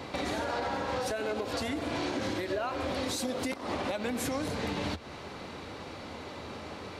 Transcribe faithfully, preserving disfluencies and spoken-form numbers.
c'est un amorti. Et là, sauter, la même chose.